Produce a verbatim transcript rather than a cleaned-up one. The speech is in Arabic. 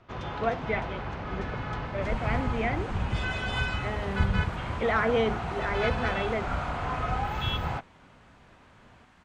وقت ذكريات عندي يعني آه الاعياد الاعياد مع العيله